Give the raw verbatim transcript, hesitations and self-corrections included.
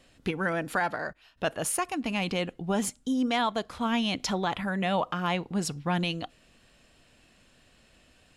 be ruined forever. But the second thing I did was email the client to let her know I was running